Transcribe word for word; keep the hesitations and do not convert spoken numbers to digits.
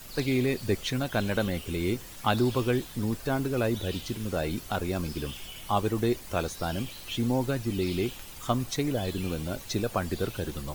കർണാടകയിലെ ദക്ഷിണ കന്നഡ മേഖലയെ അലൂപകൾ നൂറ്റാണ്ടുകളായി ഭരിച്ചിരുന്നതായി അറിയാമെങ്കിലും അവരുടെ തലസ്ഥാനം ഷിമോഗ ജില്ലയിലെ ഹംഛയിലായിരുന്നുവെന്ന് ചില പണ്ഡിതർ കരുതുന്നു.